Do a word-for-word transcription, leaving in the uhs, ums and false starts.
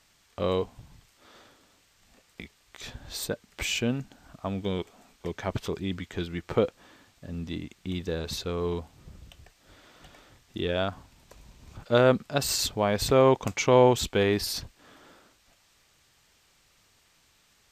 O exception. I'm going to go capital E because we put in the E there, so yeah. Um, S Y S O control space